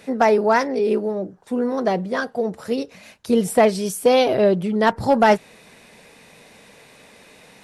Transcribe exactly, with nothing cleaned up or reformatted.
by one et où on, tout le monde a bien compris qu'il s'agissait euh, d'une approbation.